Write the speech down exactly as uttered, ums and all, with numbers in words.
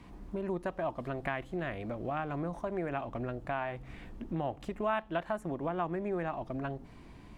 ไม่รู้จะไปออกกำลังกายที่ไหนแบบว่าเราไม่ค่อยมีเวลาออกกำลังกายหมอคิดว่าแล้วถ้าสมมติว่าเราไม่มีเวลาออกกำลัง